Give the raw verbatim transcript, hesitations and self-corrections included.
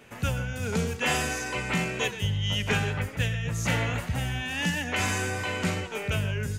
När livet är så här, varför